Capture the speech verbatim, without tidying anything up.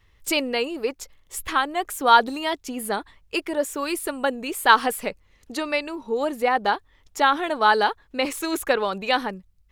ਚੇਨੱਈ ਵਿੱਚ ਸਥਾਨਕ ਸੁਆਦਲੀਆਂ ਚੀਜ਼ਾਂ ਇੱਕ ਰਸੋਈ ਸੰਬੰਧੀ ਸਾਹਸ ਹੈ ਜੋ ਮੈਨੂੰ ਹੋਰ ਜ਼ਿਆਦਾ ਚਾਹਣ ਵਾਲਾ ਮਹਿਸੂਸ ਕਰਵਾਉਂਦੀਆਂ ਹਨ।